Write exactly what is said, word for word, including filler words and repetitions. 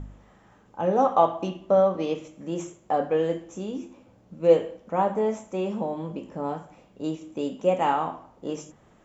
a lot of people with disabilities will rather stay home because if they get out it's